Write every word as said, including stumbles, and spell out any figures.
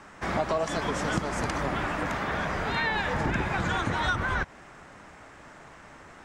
Attends là, ça colle, ça, ça, ça, ça.